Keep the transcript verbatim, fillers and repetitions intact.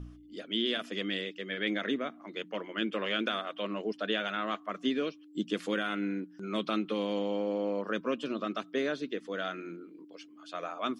y a mí hace que me, que me venga arriba, aunque por momentos, lógicamente, a todos nos gustaría ganar más partidos y que fueran no tantos reproches, no tantas pegas y que fueran pues más al avance.